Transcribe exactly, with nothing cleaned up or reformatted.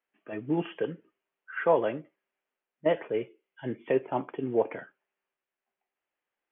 by Woolston, Sholing, Netley and Southampton Water.